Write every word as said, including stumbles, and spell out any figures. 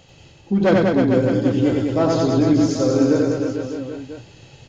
Coude à coude, ils firent face aux demi-soldes.